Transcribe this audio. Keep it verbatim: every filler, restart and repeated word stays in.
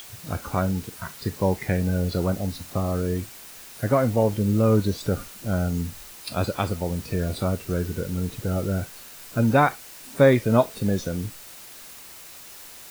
I climbed active volcanoes, I went on safari. I got involved in loads of stuff um, as, as a volunteer, so I had to raise a bit of money to go out there. And that faith and optimism